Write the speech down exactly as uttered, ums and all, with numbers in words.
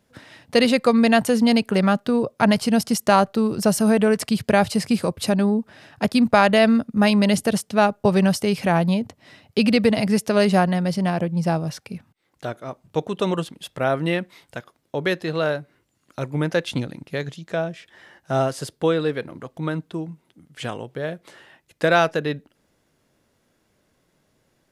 Tedy, že kombinace změny klimatu a nečinnosti státu zasahuje do lidských práv českých občanů a tím pádem mají ministerstva povinnost jej chránit, i kdyby neexistovaly žádné mezinárodní závazky. Tak a pokud tomu rozumím správně, tak obě tyhle argumentační linky, jak říkáš, se spojily v jednom dokumentu, v žalobě, která tedy